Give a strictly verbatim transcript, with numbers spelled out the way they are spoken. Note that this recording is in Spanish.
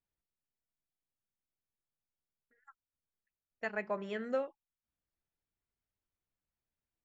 Te recomiendo